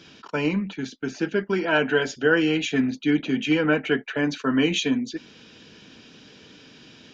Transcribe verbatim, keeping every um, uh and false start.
claim to specifically address variations due to geometric transformations